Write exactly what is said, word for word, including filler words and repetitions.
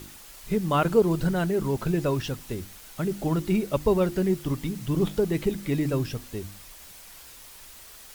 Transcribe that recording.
हे मार्गरोधनाने रोखले जाऊ शकते आणि कोणतीही अपवर्तनी त्रुटी दुरुस्त देखील केली जाऊ शकते.